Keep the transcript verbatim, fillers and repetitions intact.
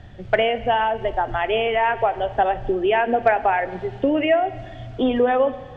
empresas, de camarera, cuando estaba estudiando para pagar mis estudios, y luego